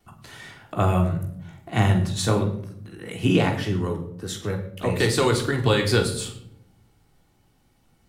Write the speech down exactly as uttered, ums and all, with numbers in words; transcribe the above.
Um, and so he actually wrote the script. Okay, so a screenplay exists.